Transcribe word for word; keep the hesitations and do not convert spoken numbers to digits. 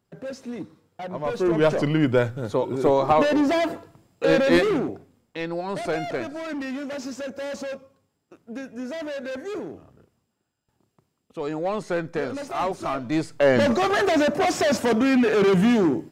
pay slip. And I'm afraid we have to leave it there. So, so how? They deserve a review. In one and sentence. People in the university sector also deserve a review. So in one sentence, how can this end? The government has a process for doing a review.